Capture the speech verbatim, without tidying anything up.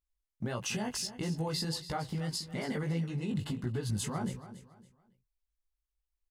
Mail checks, invoices, documents, and everything you need to keep your business running.